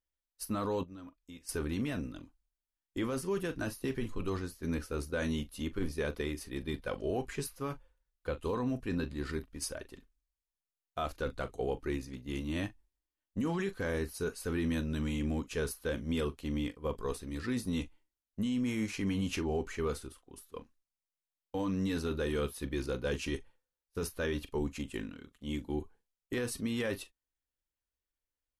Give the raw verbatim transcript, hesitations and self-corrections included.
с народным и современным и возводят на степень художественных созданий типы, взятые из среды того общества, которому принадлежит писатель. Автор такого произведения не увлекается современными ему часто мелкими вопросами жизни, не имеющими ничего общего с искусством. Он не задает себе задачи составить поучительную книгу и осмеять